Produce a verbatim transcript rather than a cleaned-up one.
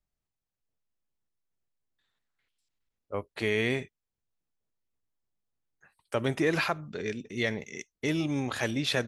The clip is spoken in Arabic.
اوكي. طب انت ايه اللي حب يعني ايه اللي مخليه شد